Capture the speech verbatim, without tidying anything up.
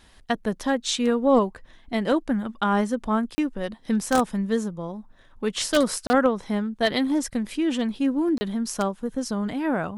At the touch she awoke, and opened up eyes upon Cupid, himself invisible, which so startled him that in his confusion he wounded himself with his own arrow.